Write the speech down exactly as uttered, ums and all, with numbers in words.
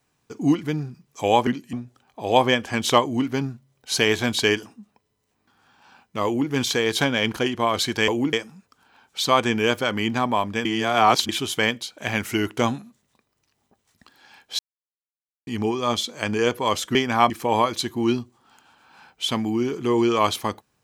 ulven overvilden, overvandt han så ulven, Satan selv. Når ulven Satan angriber os i dag, ulven, så er det netop at minde ham om den ære, at Jesus vandt, at han flygter. Imod os er netop at skylde ham i forhold til Gud, som udelukkede os fra